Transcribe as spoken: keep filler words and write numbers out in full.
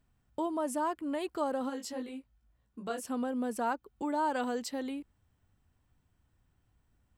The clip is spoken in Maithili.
ओ मजाक नहि कऽ रहल छलीह, बस हमर मजाक उड़ा रहल छलीह।